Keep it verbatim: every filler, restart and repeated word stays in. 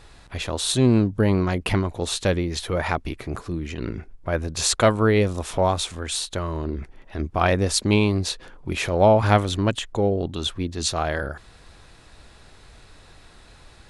I shall soon bring my chemical studies to a happy conclusion by the discovery of the philosopher's stone, and by this means we shall all have as much gold as we desire.